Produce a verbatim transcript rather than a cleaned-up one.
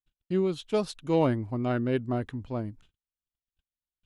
He was just going when I made my complaint.